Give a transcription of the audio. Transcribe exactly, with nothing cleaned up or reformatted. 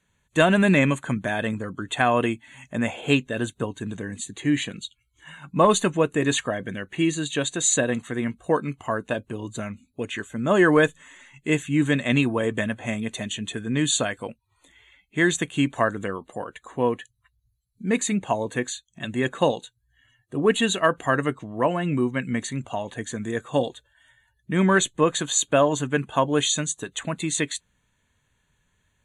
done in the name of combating their brutality and the hate that is built into their institutions. Most of what they describe in their piece is just a setting for the important part that builds on what you're familiar with if you've in any way been paying attention to the news cycle. Here's the key part of their report, quote, "Mixing politics and the occult. The witches are part of a growing movement mixing politics and the occult. Numerous books of spells have been published since the twenty sixteen